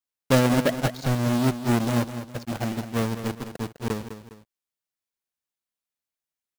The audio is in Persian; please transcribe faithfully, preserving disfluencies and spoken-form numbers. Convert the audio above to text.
دارد افسانه‌ای فولاد از محل وارد